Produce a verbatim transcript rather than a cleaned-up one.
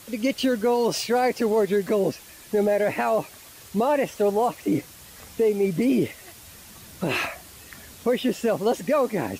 to get your goals, strive towards your goals, no matter how modest or lofty they may be. Push yourself. Let's go, guys.